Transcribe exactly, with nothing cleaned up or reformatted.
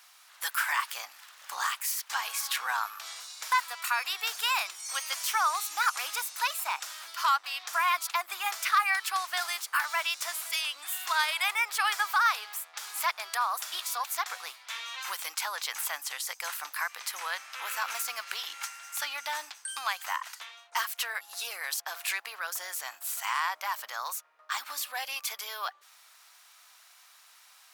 The Kraken Black Spiced Rum. Let the party begin with the Trolls Moutrageous playset. Poppy, Branch, and the entire Troll Village are ready to sing, slide, and enjoy the vibes. Set and dolls each sold separately, with intelligent sensors that go from carpet to wood without missing a beat. So you're done like that. After years of droopy roses and sad daffodils, I was ready to do